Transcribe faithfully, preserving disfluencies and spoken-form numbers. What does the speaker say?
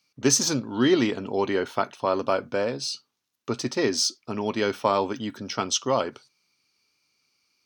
This isn't really an audio fact file about bears, but it is an audio file that you can transcribe.